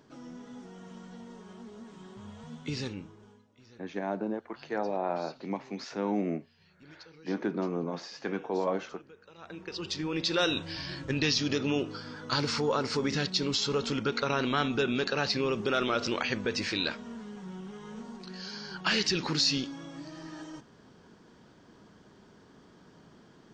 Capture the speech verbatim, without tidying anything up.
A geada, né, porque ela tem uma função dentro do nosso sistema ecológico. እንደዚሁ ደግሞ አልፎ አልፎ ቤታችን ውስጥ ሱረቱል በቀራን ማንበብ መቅራት ይኖርብናል ማለት ነው። አህበቲ ፊላህ አየቱል ኩርሲ